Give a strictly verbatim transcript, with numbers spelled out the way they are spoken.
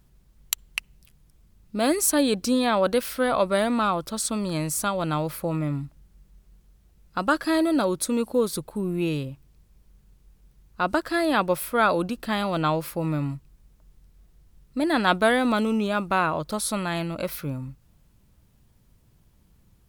Mensah yɛ din a wɔde frɛ ɔbarima a ɔtɔ so mmiɛnsa wɔ n'awofomma mu. Abakan no na otumi kɔɔ sukuu wie. Abakan yɛ abofra a odi kan wɔ n'awofomma mu. Me na n'abarima no nuaba a ɔtɔ so nan no afiri mu.